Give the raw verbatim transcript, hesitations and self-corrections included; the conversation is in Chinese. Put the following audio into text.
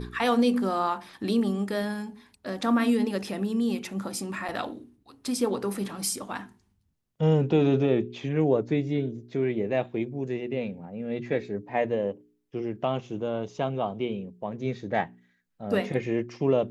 还有那个黎明跟呃张曼玉的那个《甜蜜蜜》，陈可辛拍的，我这些我都非常喜欢。嗯，对对对，其实我最近就是也在回顾这些电影嘛，因为确实拍的就是当时的香港电影黄金时代，呃，确对。实出了。